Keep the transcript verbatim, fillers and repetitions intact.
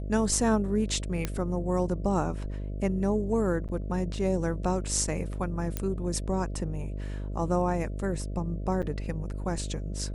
No sound reached me from the world above, and no word would my jailer vouchsafe when my food was brought to me, although I at first bombarded him with questions.